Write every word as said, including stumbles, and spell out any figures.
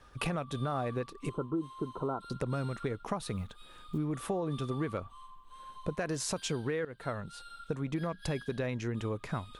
We cannot deny that if a bridge should collapse at the moment we are crossing it, we would fall into the river. But that is such a rare occurrence that we do not take the danger into account.